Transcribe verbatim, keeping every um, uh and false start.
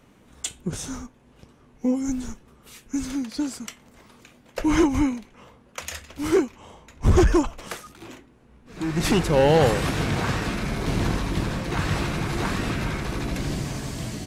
我操！我晕了，晕了，真是！我有，我有，我有，我有！气球。